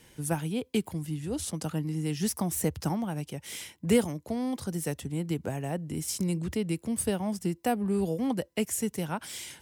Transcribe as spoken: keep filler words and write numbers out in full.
variés et conviviaux sont organisés jusqu'en septembre avec des rencontres, des ateliers, des balades, des ciné-goûters, des conférences, des tables rondes, et cetera.